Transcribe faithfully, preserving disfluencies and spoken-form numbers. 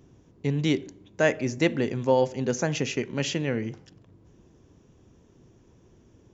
Indeed, tech is deeply involved in the censorship machinery.